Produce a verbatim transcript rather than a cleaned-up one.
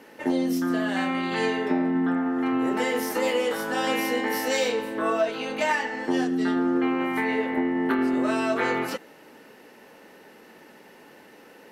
This time of year, and they said it's nice and safe, boy, you got nothing to fear. So I would